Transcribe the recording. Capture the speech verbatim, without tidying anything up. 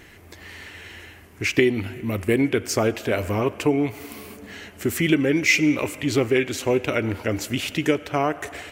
Wir stehen im Advent, der Zeit der Erwartung. Für viele Menschen auf dieser Welt ist heute ein ganz wichtiger Tag.